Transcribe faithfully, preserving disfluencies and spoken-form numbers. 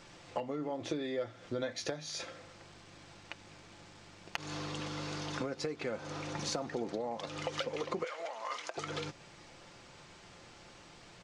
I'll move on to the, uh, the next test. I'm going to take a sample of water, put a little bit of water.